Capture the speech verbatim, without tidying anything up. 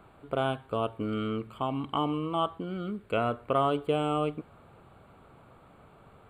ปรากฏคอมอมนดเกิดประโยชน์